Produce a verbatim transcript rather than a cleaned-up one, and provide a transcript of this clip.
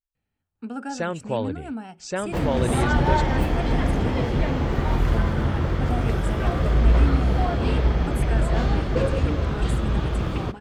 Sound quality. Sound quality is the most